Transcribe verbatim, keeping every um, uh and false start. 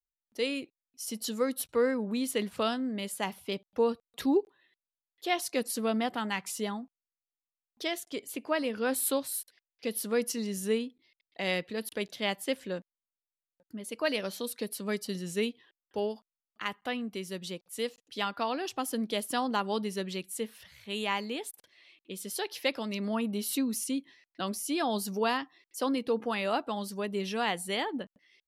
Tu sais, si tu veux, tu peux, oui, c'est le fun, mais ça fait pas tout. Qu'est-ce que tu vas mettre en action? Qu'est-ce que c'est quoi les ressources que tu vas utiliser? Euh, puis là, tu peux être créatif, là. Mais c'est quoi les ressources que tu vas utiliser pour atteindre tes objectifs? Puis encore là, je pense que c'est une question d'avoir des objectifs réalistes. Et c'est ça qui fait qu'on est moins déçus aussi. Donc, si on se voit, si on est au point A puis on se voit déjà à Z,